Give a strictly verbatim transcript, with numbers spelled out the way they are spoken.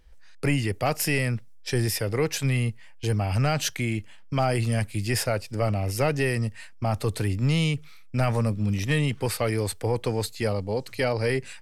Príde pacient, šesťdesiatročný, že má hnačky, má ich nejakých desať dvanásť za deň, má to tri dní, navonok mu nič není, poslali ho z pohotovosti alebo odkiaľ, hej,